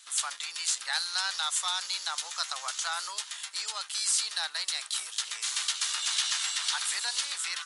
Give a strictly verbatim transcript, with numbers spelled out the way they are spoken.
fandrini zingala na fani na moka tawatrano io akizi na laini ankiriny. Anvelany